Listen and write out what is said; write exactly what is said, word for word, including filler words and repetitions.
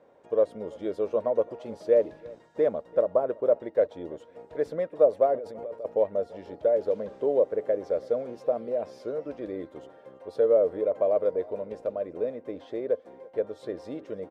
Próximos dias é o Jornal da C U T em série. Tema: trabalho por aplicativos. Crescimento das vagas em plataformas digitais aumentou a precarização e está ameaçando direitos. Você vai ouvir a palavra da economista Marilane Teixeira, que é do CESIT,